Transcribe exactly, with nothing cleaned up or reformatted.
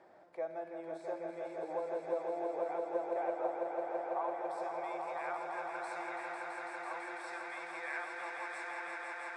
كمن يسمي ولده عبد الكعبة أو يسميه عبد المسيح أو يسميه عبد الرسول